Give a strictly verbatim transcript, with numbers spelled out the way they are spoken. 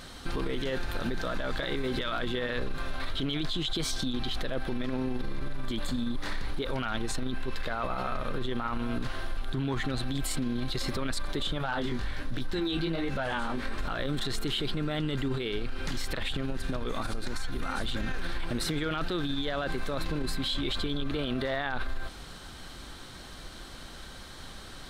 Povědět, aby to Adélka i věděla, že, že největší štěstí, když teda pominu dětí, je ona, že jsem jí potkala, že mám tu možnost být s ní, že si to neskutečně vážím. Byť to nikdy nevypadám, ale jen přes ty všechny moje neduhy jí strašně moc miluju a hrozně si jí vážím. Já myslím, že ona to ví, ale ty to aspoň uslyší ještě někde jinde a